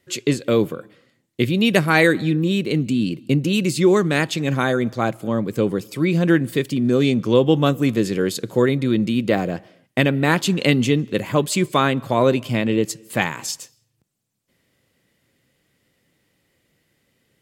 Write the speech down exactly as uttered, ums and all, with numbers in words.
is over. If you need to hire, you need Indeed. Indeed is your matching and hiring platform with over three hundred fifty million global monthly visitors, according to Indeed data, and a matching engine that helps you find quality candidates fast.